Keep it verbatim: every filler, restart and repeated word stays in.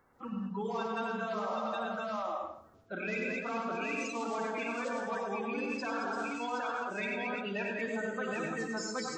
to go under the under the ring from ring. So what we know is what only chance only one ring left is suspect. Left is suspect.